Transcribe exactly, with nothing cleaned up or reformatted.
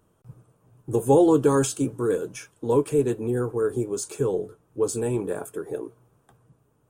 The Volodarsky Bridge, located near where he was killed, was named after him.